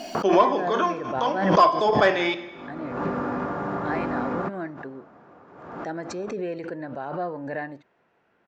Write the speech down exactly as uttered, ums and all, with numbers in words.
ผมว่าผมก็ต้องต้องตอบโต้ไปในఅని అడిగాడు. ఆయన అవును అంటూ తమ చేతి వేలికున్న బాబా ఉంగరాన్ని